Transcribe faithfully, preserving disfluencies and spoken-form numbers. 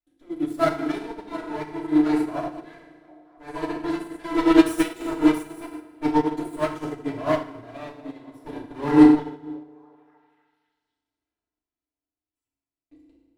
do saco mesmo, agora um pouquinho mais rápido. Mas aí depois eu fiquei adolescente, na adolescência pegou muito forte o hip hop, o rap, o eletrônico.